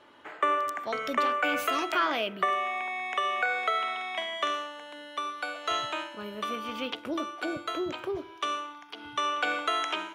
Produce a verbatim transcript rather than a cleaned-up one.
Falta de atenção, Caleb. Vai, vai, vai, vai, vai. Pula, pula, pula, pula.